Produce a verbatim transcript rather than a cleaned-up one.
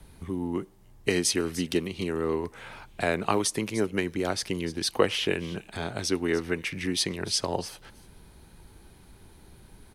who is your vegan hero? And I was thinking of maybe asking you this question uh, as a way of introducing yourself.